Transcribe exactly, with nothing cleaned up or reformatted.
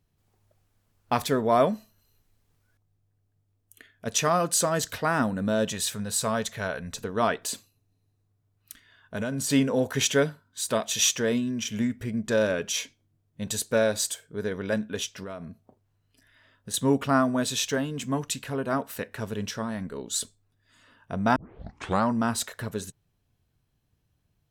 After a while, a child-sized clown emerges from the side curtain to the right. An unseen orchestra starts a strange looping dirge, interspersed with a relentless drum. The small clown wears a strange multicoloured outfit covered in triangles. A ma- clown mask covers the